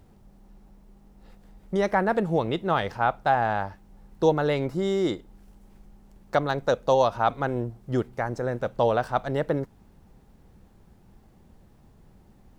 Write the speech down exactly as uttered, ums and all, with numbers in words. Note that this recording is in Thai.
มีอาการน่าเป็นห่วงนิดหน่อยครับแต่ตัวมะเร็งที่กำลังเติบโตครับมันหยุดการเจริญเติบโตแล้วครับอันนี้เป็น